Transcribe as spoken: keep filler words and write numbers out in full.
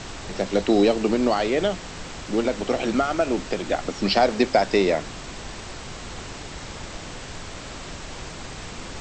الافلاتو ياخدوا منه عينه، بيقول لك بتروح المعمل وبترجع، بس مش عارف دي بتاعت ايه يعني.